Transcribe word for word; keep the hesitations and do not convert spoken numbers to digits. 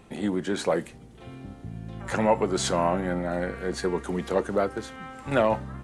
He would just like come up with a song, and I, I'd say, well, can we talk about this? No.